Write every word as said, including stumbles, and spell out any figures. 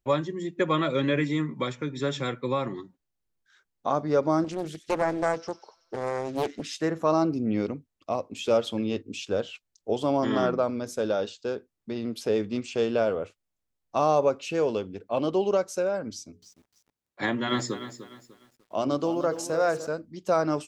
Yabancı müzikte bana önereceğin başka güzel şarkı var mı? Abi yabancı müzikte ben daha çok e, yetmişleri falan dinliyorum. altmışlar sonu yetmişler. O Hmm. zamanlardan mesela işte benim sevdiğim şeyler var. Aa bak şey olabilir. Anadolu Rock sever misin? Hem de nasıl? Anadolu Rock seversen bir tane